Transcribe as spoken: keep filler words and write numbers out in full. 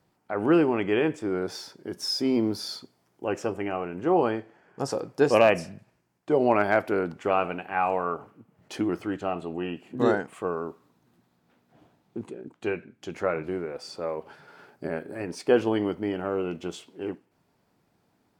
I really want to get into this. It seems like something I would enjoy. That's a distance. But I don't want to have to drive an hour two or three times a week right. for to to try to do this. So, and, and scheduling with me and her, that just it,